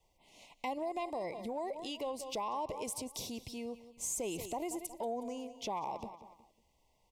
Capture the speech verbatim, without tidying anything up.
And remember, your ego's job is to keep you safe. That is its only job.